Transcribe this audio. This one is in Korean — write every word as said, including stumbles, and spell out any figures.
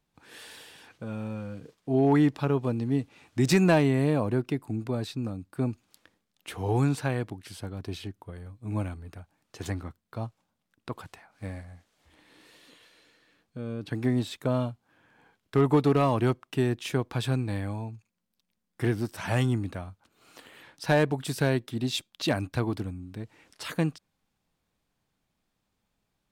어, 오이팔오 번님이 늦은 나이에 어렵게 공부하신 만큼 좋은 사회복지사가 되실 거예요. 응원합니다. 제 생각과 똑같아요. 예. 어, 정경희 씨가 돌고 돌아 어렵게 취업하셨네요. 그래도 다행입니다. 사회복지사의 길이 쉽지 않다고 들었는데 차근